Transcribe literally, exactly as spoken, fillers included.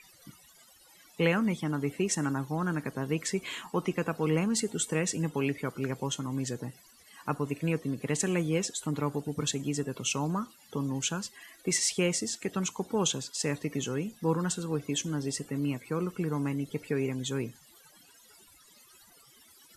Πλέον έχει αναδυθεί σε έναν αγώνα να καταδείξει ότι η καταπολέμηση του στρες είναι πολύ πιο απλή από όσο νομίζετε. Αποδεικνύει ότι μικρές αλλαγές στον τρόπο που προσεγγίζετε το σώμα, το νου σας, τις σχέσεις και τον σκοπό σας σε αυτή τη ζωή μπορούν να σας βοηθήσουν να ζήσετε μια πιο ολοκληρωμένη και πιο ήρεμη ζωή.